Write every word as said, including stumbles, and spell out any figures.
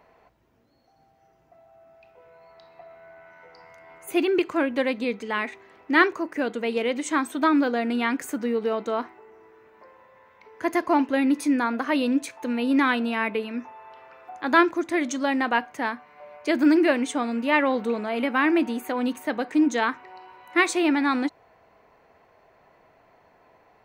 Serin bir koridora girdiler. Nem kokuyordu ve yere düşen su damlalarının yankısı duyuluyordu. Katakompların içinden daha yeni çıktım ve yine aynı yerdeyim. Adam kurtarıcılarına baktı. Cadının görünüşü onun diğer olduğunu ele vermediyse Onyx'e bakınca her şey hemen anlaşıldı.